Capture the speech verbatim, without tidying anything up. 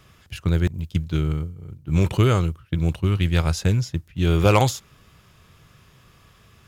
puisqu'on avait une équipe de, de Montreux, hein, de Montreux, Rivière-à-Sens, et puis euh, Valence.